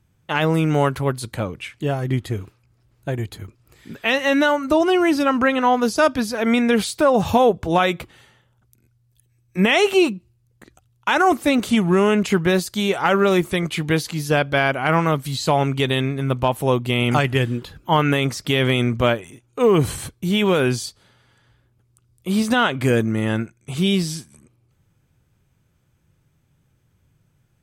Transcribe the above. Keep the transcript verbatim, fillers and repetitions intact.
I lean more towards the coach. Yeah, I do too. I do too. And, and the, the only reason I'm bringing all this up is, I mean, there's still hope. Like, Nagy, I don't think he ruined Trubisky. I really think Trubisky's that bad. I don't know if you saw him get in in the Buffalo game. I didn't. On Thanksgiving, but oof, he was, he's not good, man. He's,